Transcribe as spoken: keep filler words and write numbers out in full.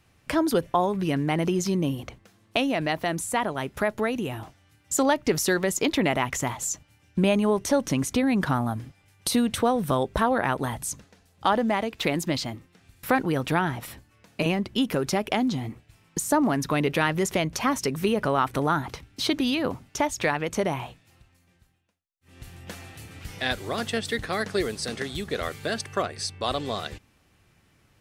Comes with all the amenities you need. A M F M satellite prep radio, selective service internet access, manual tilting steering column, two twelve volt power outlets, automatic transmission, front-wheel drive, and Ecotec engine. Someone's going to drive this fantastic vehicle off the lot. Should be you. Test drive it today. At Rochester Car Clearance Center, you get our best price, bottom line.